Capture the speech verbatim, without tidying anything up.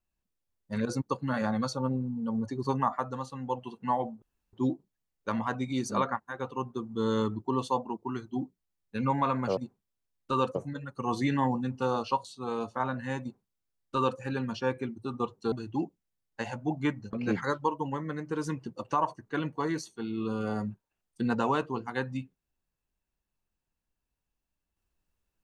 يعني لازم تقنع، يعني مثلا لما تيجي تقنع حد مثلا برضه تقنعه بهدوء. لما حد يجي مم. يسألك عن حاجة ترد ب- بكل صبر وكل هدوء، لأن هم لما اه. شديد تقدر اه. تفهم منك الرزينة وإن أنت شخص فعلا هادي، تقدر تحل المشاكل، بتقدر ت- بهدوء، هيحبوك جدا. من اكيد. الحاجات برضه مهمة إن أنت لازم تبقى بتعرف تتكلم كويس في ال- في الندوات والحاجات دي.